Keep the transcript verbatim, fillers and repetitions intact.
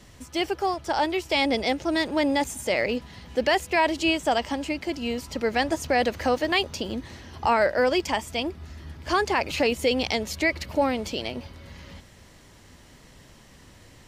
It's difficult to understand and implement when necessary. The best strategies that a country could use to prevent the spread of COVID nineteen are early testing, contact tracing, and strict quarantining.